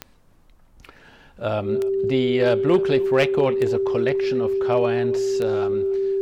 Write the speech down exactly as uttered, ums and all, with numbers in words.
Um, the uh, Blue Cliff record is a collection of Cohen's um,